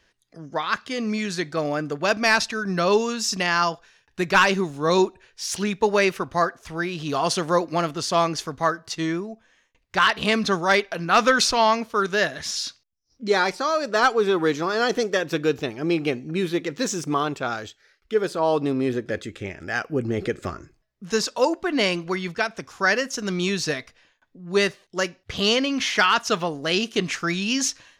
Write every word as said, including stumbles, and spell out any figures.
rockin' music going. The webmaster knows now the guy who wrote Sleepaway for part three. He also wrote one of the songs for part two. Got him to write another song for this. Yeah, I saw that was original, and I think that's a good thing. I mean, again, music, if this is montage, give us all new music that you can. That would make it fun. This opening where you've got the credits and the music with, like, panning shots of a lake and trees,